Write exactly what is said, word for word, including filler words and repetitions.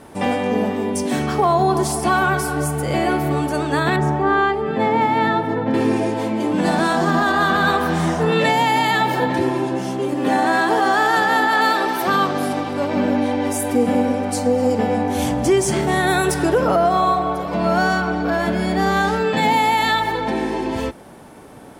Hold the stars we steal from the night sky. Never be enough, never be enough. Thoughts of good, but still too little. These hands could hold the world, but it'll never be